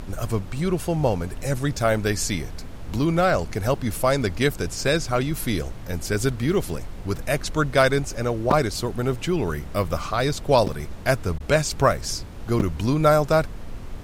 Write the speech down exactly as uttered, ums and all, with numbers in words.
of a beautiful moment every time they see it. Blue Nile can help you find the gift that says how you feel and says it beautifully, with expert guidance and a wide assortment of jewelry of the highest quality at the best price. Go to blue nile dot com